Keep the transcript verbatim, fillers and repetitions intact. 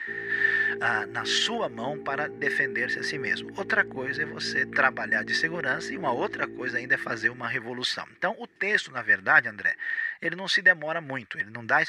ah, na sua mão para defender-se a si mesmo. Outra coisa é você trabalhar de segurança e uma outra coisa ainda é fazer uma revolução. Então o texto, na verdade, André, ele não se demora muito, ele não dá